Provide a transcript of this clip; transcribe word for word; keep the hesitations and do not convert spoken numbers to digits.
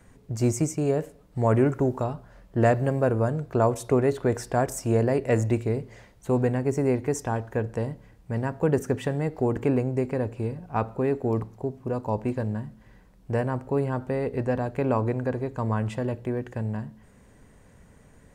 Ji C C F module to का lab number one cloud storage quick start C L I S D के। सो बिना किसी देर के start करते हैं। मैंने आपको डिस्क्रिप्शन में कोड की लिंक दे के रखी है, आपको ये कोड को पूरा कॉपी करना है। देन आपको यहाँ पे इधर आके लॉगिन करके कमांड शेल एक्टिवेट करना है।